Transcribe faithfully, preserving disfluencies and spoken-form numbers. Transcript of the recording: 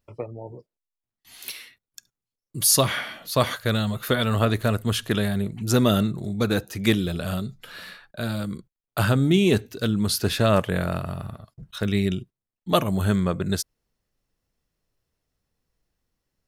في الموضوع. صح صح كلامك فعلا، وهذه كانت مشكلة يعني زمان وبدأت تقل الآن. أهمية المستشار يا خليل مرة مهمة بالنسبة